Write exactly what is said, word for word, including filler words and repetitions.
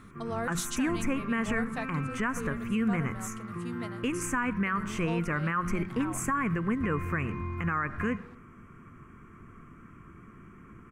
A steel tape measure and just a few minutes. Inside mount shades are mounted inside the window frame and are a good